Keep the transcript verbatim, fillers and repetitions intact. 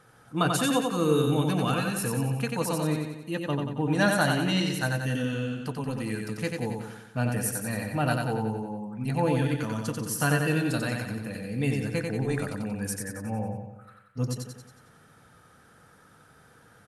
まあ中国もでもあれですよ、もう結構そのやっぱこう皆さんイメージされてるところで言うと結構なんていうんですかね、まだこう日本よりかはちょっと廃れてるんじゃないかみたいなイメージが結構多いかと思うんですけれども、どっち